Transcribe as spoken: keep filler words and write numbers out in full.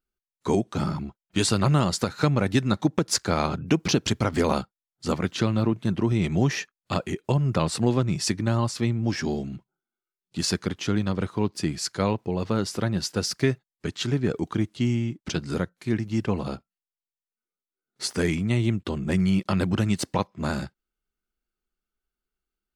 Koukám, že se na nás ta chamra dědna Kupecká dobře připravila, zavrčel narudně druhý muž a i on dal smluvený signál svým mužům. Ti se krčili na vrcholcích skal po levé straně stezky, pečlivě ukrytí před zraky lidí dole. Stejně jim to není a nebude nic platné.